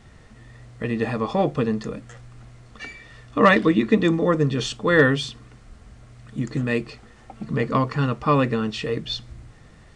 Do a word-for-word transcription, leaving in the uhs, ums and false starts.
ready to have a hole put into it. Alright, well you can do more than just squares. You can make you can make all kind of polygon shapes.